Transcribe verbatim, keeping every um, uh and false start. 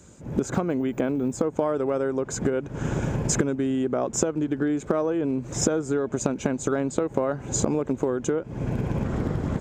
this coming weekend, and so far the weather looks good. It's going to be about seventy degrees probably, and says zero percent chance of rain so far, so I'm looking forward to it.